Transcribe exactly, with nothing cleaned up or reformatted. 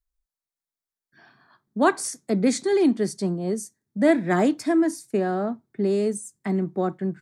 What's additionally interesting is the right hemisphere plays an important